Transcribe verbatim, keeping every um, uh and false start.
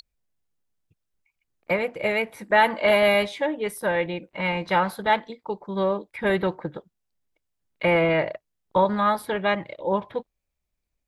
Evet, evet. Ben eee, şöyle söyleyeyim eee, Cansu, ben ilkokulu köyde okudum. Eee, ondan sonra ben ortaokul